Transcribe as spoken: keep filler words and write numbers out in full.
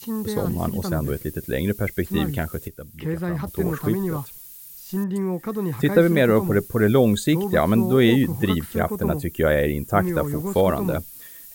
Så om man, och sen då ett litet längre perspektiv kanske titta framåt årsskiftet. Tittar vi mer då på det, på det långsiktiga, men då är ju drivkrafterna tycker jag är intakta fortfarande.